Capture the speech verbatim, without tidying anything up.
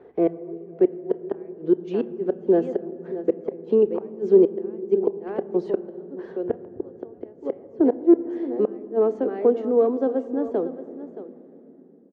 É, do dia de vacinação, ver certinho quais as unidades e como está funcionando, para a população ter acesso, né? Mas a nossa, continuamos a vacinação.